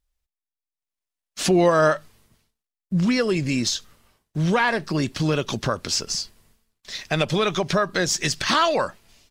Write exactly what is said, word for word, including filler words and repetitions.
for really these radically political purposes. And the political purpose is power.